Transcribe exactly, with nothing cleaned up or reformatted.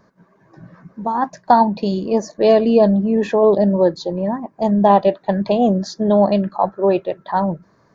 Bath County is fairly unusual in Virginia in that it contains no incorporated town.